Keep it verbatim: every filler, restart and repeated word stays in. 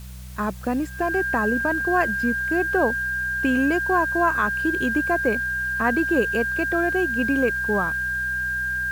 ᱟᱯᱷᱜᱟᱱᱤᱥᱛᱟᱱ ᱨᱮ ᱛᱟᱞᱤᱵᱟᱱ ᱠᱚᱣᱟᱜ ᱡᱤᱛᱠᱟᱹᱨ ᱫᱚ ᱛᱤᱨᱞᱟᱹ ᱠᱚ ᱟᱠᱚᱣᱟᱜ ᱟᱹᱠᱷᱤᱨ ᱤᱫᱤ ᱠᱟᱛᱮ ᱟᱹᱰᱤᱜᱮ ᱮᱴᱠᱮᱴᱚᱬᱮ ᱨᱮᱭ ᱜᱤᱰᱤ ᱞᱮᱫ ᱠᱚᱣᱟ ᱾